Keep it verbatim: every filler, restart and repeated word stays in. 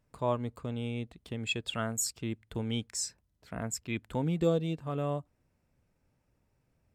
کار میکنید که میشه ترانسکریپتومیکس، ترانسکریپتومی دارید. حالا